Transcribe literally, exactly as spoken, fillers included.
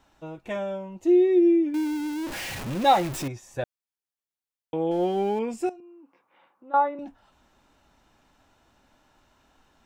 Welcome to ninety-seven thousand nine